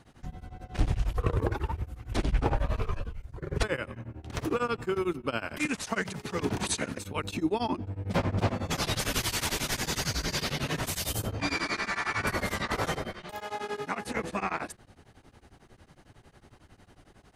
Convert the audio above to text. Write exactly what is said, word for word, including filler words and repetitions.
Well, look who's back. It's hard to prove. That's what you want. Not so fast.